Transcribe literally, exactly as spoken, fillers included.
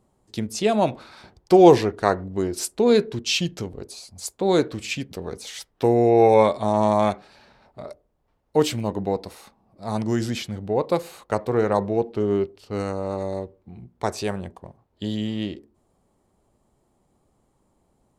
таким темам тоже как бы стоит учитывать, стоит учитывать, что а, очень много ботов, англоязычных ботов, которые работают а, по темнику. И